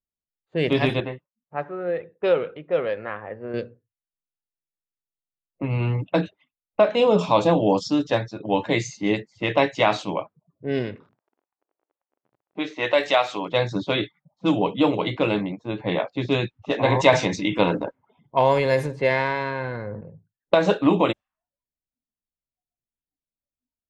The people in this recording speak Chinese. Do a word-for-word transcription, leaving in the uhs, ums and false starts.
所以他是对对对对，他是个人一个人呐、还是嗯，呃，但因为好像我是这样子，我可以携携带家属啊，嗯就携带家属这样子，所以是我用我一个人名字可以啊，就是价那个价哦钱是一个人的。哦，原来是这样。但是如果你